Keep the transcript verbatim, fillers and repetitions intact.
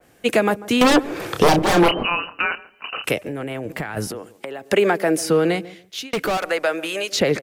Domenica mattina l'abbiamo... che non è un caso, è la prima canzone, ci ricorda ai bambini, c'è il